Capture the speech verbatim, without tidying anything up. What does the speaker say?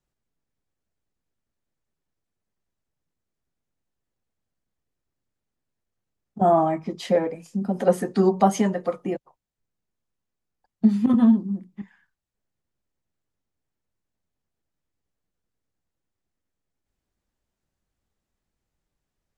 Ay, qué chévere. Encontraste tu pasión deportiva.